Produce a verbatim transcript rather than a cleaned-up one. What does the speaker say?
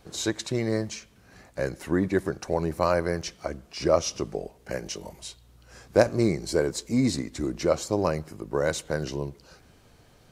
sixteen inch and three different twenty-five inch adjustable pendulums. That means that it's easy to adjust the length of the brass pendulum